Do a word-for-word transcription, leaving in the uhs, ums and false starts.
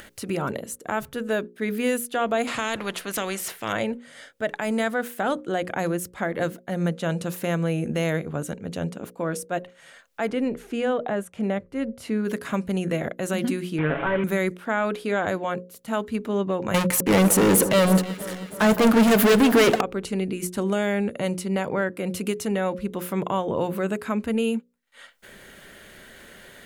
to be honest. After the previous job I had, which was always fine, but I never felt like I was part of a Magenta family there. It wasn't Magenta, of course, but I didn't feel as connected to the company there as I do here. I'm very proud here. I want to tell people about my experiences, and I think we have really great opportunities to learn and to network and to get to know people from all over the company.